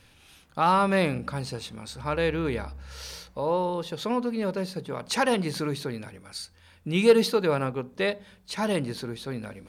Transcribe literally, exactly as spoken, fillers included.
アーメン、感謝します。ハレルヤ。おー、その時に私たちはチャレンジする人になります。逃げる人ではなくってチャレンジする人になります。